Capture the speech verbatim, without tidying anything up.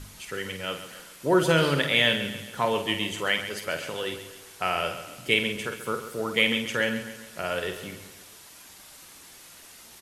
streaming of Warzone and Call of Duty's ranked, especially uh, gaming tr- for, for gaming trend. Uh, if you